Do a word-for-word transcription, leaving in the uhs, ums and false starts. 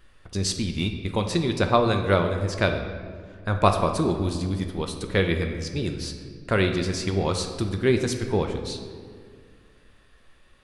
Captain Speedy, he continued to howl and growl in his cabin, and Passepartout, whose duty it was to carry him his meals, courageous as he was, took the greatest precautions.